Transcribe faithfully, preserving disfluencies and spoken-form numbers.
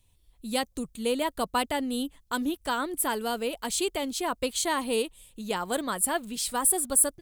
या तुटलेल्या कपाटांनी आम्ही काम चालवावे अशी त्यांची अपेक्षा आहे यावर माझा विश्वासच बसत नाही.